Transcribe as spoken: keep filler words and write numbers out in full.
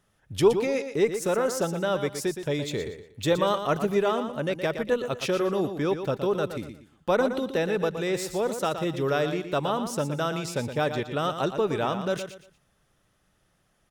જો કે, એક સરળ સંજ્ઞા વિકસિત થઈ છે જેમાં અર્ધવિરામ અને કેપિટલ અક્ષરોનો ઉપયોગ થતો નથી, પરંતુ તેને બદલે સ્વર સાથે જોડાયેલી તમામ સંજ્ઞાની સંખ્યા જેટલાં અલ્પવિરામ દર્શાવાય છે.